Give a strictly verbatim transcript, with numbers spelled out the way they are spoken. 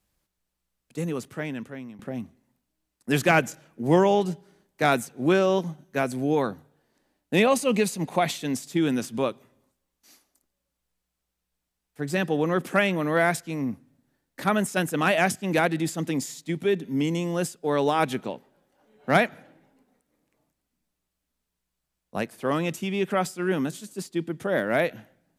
But Daniel was praying and praying and praying. There's God's world, God's will, God's war. And he also gives some questions, too, in this book. For example, when we're praying, when we're asking common sense, am I asking God to do something stupid, meaningless, or illogical? Right? Like throwing a T V across the room. That's just a stupid prayer, right?